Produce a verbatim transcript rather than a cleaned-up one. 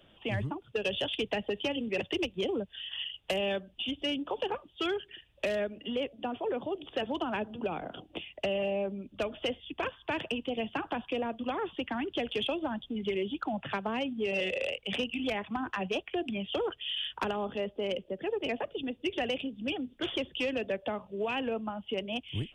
C'est mm-hmm. un centre de recherche qui est associé à l'Université McGill. Euh, puis c'est une conférence sur, euh, les, dans le fond, le rôle du cerveau dans la douleur. Euh, donc, c'est super, super intéressant parce que la douleur, c'est quand même quelque chose en kinésiologie qu'on travaille euh, régulièrement avec, là, bien sûr. Alors, euh, c'est, c'est très intéressant. Puis je me suis dit que j'allais résumer un petit peu qu'est-ce que le docteur Roy là, mentionnait oui.